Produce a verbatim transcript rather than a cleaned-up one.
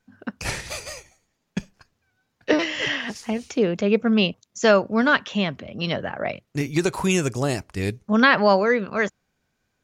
I have two. Take it from me. So we're not camping. You know that, right? You're the queen of the glamp, dude. Well, not well. We're we're